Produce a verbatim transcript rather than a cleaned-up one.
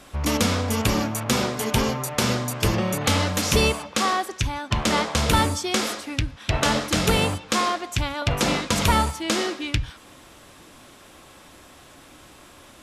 Every sheep has a tale, that much is true. But do we have a tale to tell to you?